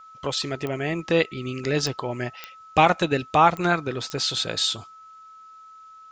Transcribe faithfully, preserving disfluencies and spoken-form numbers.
approssimativamente in inglese come parte del partner dello stesso sesso.